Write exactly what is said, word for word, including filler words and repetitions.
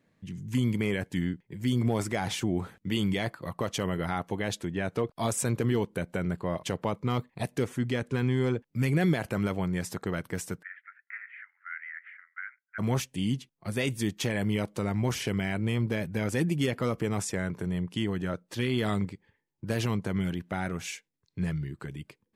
wing méretű, wing mozgású wingek, a kacsa meg a hápogás, tudjátok, azt szerintem jót tett ennek a csapatnak. Ettől függetlenül még nem mertem levonni ezt a következtetést az első overreactionben. Most így, az egyzőcsere miatt talán most sem merném, de, de az eddigiek alapján azt jelenteném ki, hogy a Trae Young, Dejounte Murray páros nem működik.